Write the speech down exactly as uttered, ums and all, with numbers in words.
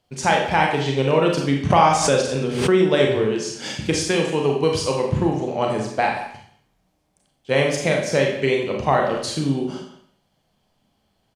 type packaging in order to be processed into free laborers he can still feel the whips of approval on his back. James can't take being a part of two